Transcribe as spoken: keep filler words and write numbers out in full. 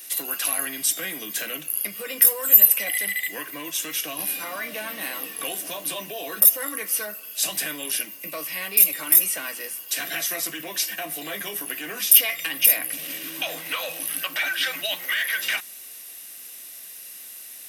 For retiring in Spain, Lieutenant. Inputting coordinates, Captain. Work mode switched off. Powering down now. Golf clubs on board. Affirmative, sir. Suntan lotion. In both handy and economy sizes. Tapas recipe books and flamenco for beginners. Check and check. Oh, no. The pension won't make it, Captain.